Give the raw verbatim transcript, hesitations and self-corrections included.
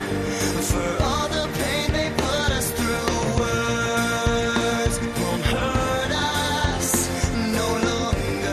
For all the pain they put us through, words won't hurt us no longer.